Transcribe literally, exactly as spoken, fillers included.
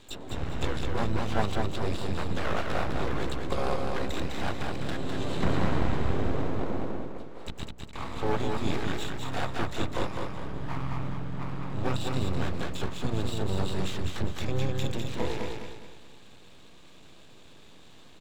There's one, one, one place in America where it already happened. Forty years after people, rusting remnants of human civilization continue to decay.